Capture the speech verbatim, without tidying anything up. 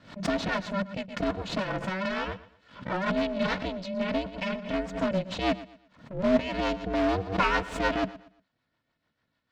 जशा कितले हुशार जाणां ऑल इंडिया इंजिनियरिंग एंट्रन्स परीक्षेत बरी रँक मेळोवन पास जाल्यात.